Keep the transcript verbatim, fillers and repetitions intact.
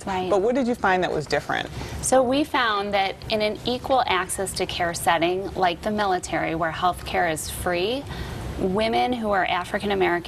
Right. But what did you find that was different? So we found that in an equal access to care setting like the military, where health care is free, women who are African American